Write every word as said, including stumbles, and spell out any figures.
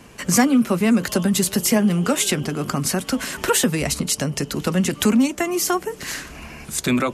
Zanim powiemy, kto będzie specjalnym gościem tego koncertu, proszę wyjaśnić ten tytuł. To będzie turniej tenisowy? W tym roku